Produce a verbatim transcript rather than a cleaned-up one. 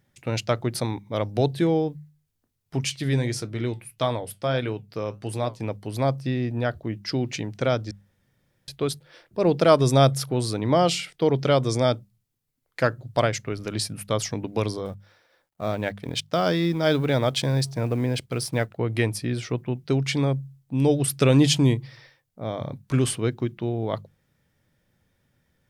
неща, които съм работил, почти винаги са били от уста на уста или от а, познати на познати, някой чул, че им трябва да... Тоест, първо трябва да знаят с какво се занимаваш, второ трябва да знаят как го правиш, т.е. дали си достатъчно добър за а, някакви неща и най-добрият начин е наистина да минеш през някои агенции, защото те учи на много странични а, плюсове, които ако